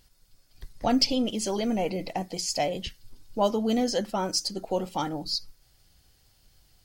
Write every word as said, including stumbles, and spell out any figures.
One team is eliminated at this stage, while the winners advance to the quarterfinals.